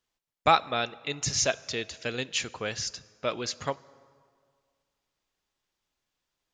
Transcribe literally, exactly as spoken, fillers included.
Batman intercepted Ventriloquist, but was promptly